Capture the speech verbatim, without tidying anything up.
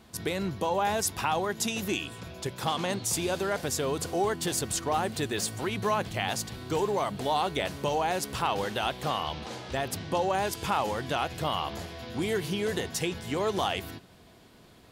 It's been Boaz Power T V. To comment, see other episodes, or to subscribe to this free broadcast, go to our blog at boaz power dot com. That's boaz power dot com. We're here to take your life